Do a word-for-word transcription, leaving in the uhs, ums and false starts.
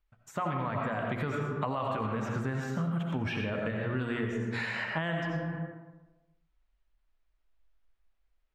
Something like that, because I love doing this, because there's so much bullshit out there, it really is. And